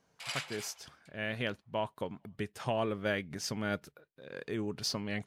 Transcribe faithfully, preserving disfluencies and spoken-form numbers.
faktiskt. Eh, helt bakom betalvägg, som är ett eh, ord som egentligen